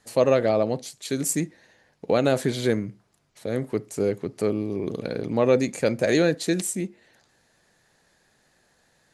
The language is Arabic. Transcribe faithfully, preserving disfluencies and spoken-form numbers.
اتفرج على ماتش تشيلسي وانا في الجيم. فاهم؟ كنت كنت ال- المره دي كان تقريبا تشيلسي